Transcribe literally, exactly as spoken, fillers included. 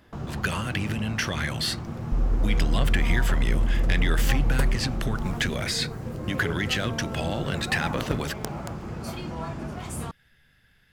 of God even in trials. We'd love to hear from you, and your feedback is important to us. You can reach out to Paul and Tabitha with